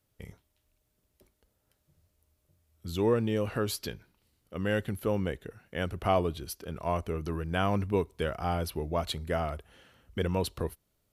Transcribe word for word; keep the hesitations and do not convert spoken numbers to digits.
Zora Neale Hurston, American filmmaker, anthropologist, and author of the renowned book Their Eyes Were Watching God, made a most profound